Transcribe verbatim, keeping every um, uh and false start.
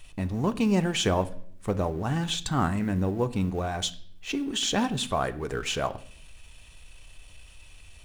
and looking at herself for the last time in the looking glass, she was satisfied with herself.